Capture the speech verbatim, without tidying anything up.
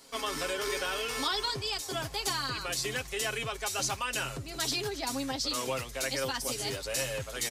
Manzanero, què tal? Molt bon dia, Héctor Ortega. Imagina't que ja arriba el cap de setmana. M'imagino ja, m'ho imagino. Però bueno, encara queda uns quants dies, eh?